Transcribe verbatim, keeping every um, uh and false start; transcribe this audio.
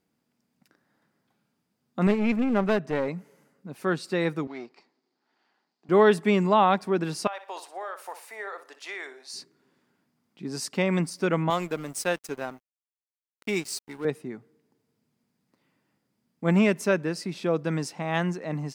On the evening of that day, the first day of the week, the doors being locked where the disciples were for fear of the Jews, Jesus came and stood among them and said to them, "Peace be with you." When he had said this, he showed them his hands and his